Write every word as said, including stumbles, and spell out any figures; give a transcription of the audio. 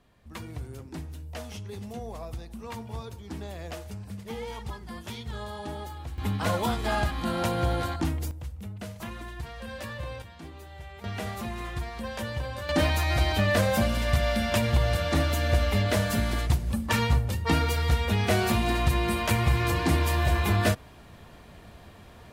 Plume touche les mots avec l'ombre d'une aile. Et Mondozino, Awangako.